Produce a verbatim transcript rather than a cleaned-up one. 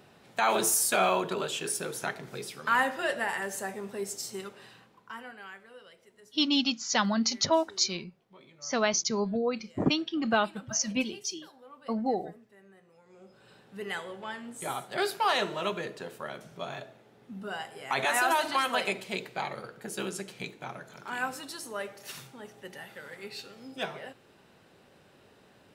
That was so delicious. So second place for me. I put that as second place too. I don't know. I really liked it. This he needed someone to talk to, so as to avoid thinking about the possibility of war. Than the normal vanilla ones. Yeah, it was probably a little bit different, but. But yeah, I guess I it was more like, like a cake batter because it was a cake batter cookie. I also just liked like the decoration. Yeah. yeah.